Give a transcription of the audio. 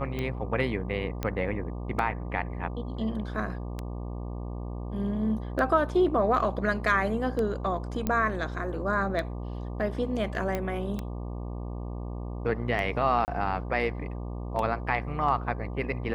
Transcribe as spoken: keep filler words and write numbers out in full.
ช่วงนี้ผมก็ได้อยู่ในส่วนใหญ่ก็อยู่ที่บ้านเหมือนกันครับอืมๆค่ะอืมแล้วก็ที่บอกว่าออกกำลังกายนี่ก็คือออกที่บ้านเหรอคะหรือว่าแบบไปฟิตเนสอะไรไหมส่วนใหญ่ก็อ่าไปออกกำลังกายข้างนอกครับอย่างเช่นเล่นกีฬา